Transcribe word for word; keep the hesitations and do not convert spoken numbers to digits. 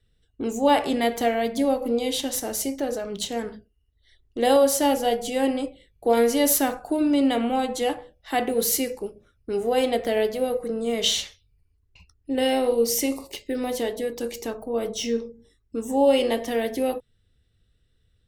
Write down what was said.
Mvua inatarajiwa kunyesha saa sita za mchana. Leo saa za jioni kuanzia saa kumi na moja hadi usiku mvua inatarajiwa kunyesha. Leo usiku kipimo cha joto kitakuwa juu. Mvua inatarajiwa